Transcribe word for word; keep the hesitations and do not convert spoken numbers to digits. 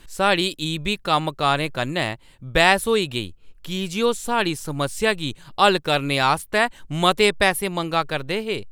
साढ़ी ई.बी. कम्मकारें कन्नै बैह्‌स होई गेई की जे ओह् साढ़ी समस्या गी हल करने आस्तै मते पैसे मंगा करदे हे।